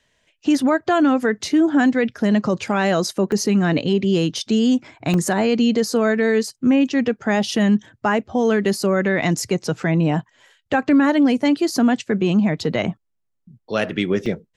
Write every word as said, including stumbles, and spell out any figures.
He's worked on over two hundred clinical trials focusing on A D H D, anxiety disorders, major depression, bipolar disorder, and schizophrenia. Doctor Mattingly, thank you so much for being here today. Glad to be with you.